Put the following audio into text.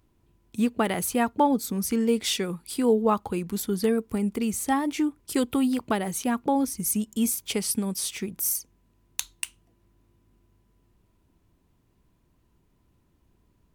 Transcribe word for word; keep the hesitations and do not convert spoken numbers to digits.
Yípadà sí apá ọ̀tún sí Lakeshore kí o wakọ̀ ibùsọ̀ zero point three ṣáájú kí o tó yípadà sí apá òsì sí East Chestnut Street.